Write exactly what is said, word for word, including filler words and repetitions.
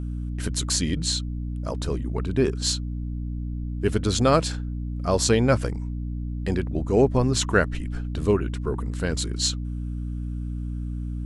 If it succeeds, I'll tell you what it is. If it does not, I'll say nothing, and it will go upon the scrap heap devoted to broken fancies.